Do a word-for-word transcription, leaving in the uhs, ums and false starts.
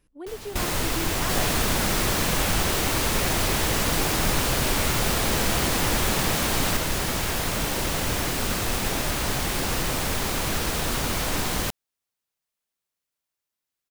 When did you last review the